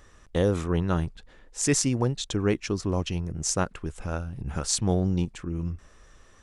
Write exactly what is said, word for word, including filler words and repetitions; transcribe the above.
Every night, Sissy went to Rachel's lodging and sat with her in her small, neat room.